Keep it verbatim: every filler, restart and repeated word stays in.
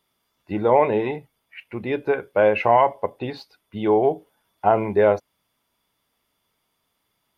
Delaunay studierte bei Jean-Baptiste Biot an der